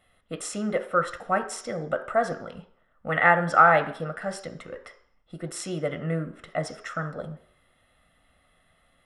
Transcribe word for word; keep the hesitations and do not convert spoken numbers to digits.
It seemed at first quite still, but presently, when Adam's eye became accustomed to it, he could see that it moved as if trembling.